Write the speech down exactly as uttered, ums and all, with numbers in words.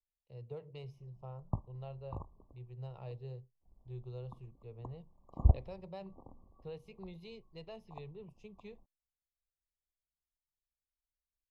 E, dört mevsim falan. Bunlar da birbirinden ayrı duygulara sürüklüyor beni. Ya kanka ben klasik müziği neden seviyorum biliyor musun? Çünkü